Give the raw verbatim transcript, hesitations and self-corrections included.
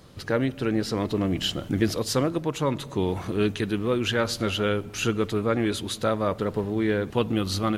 które nie są autonomiczne. Więc od samego początku, kiedy było już jasne, że przy przygotowywaniu jest ustawa, która powołuje podmiot zwany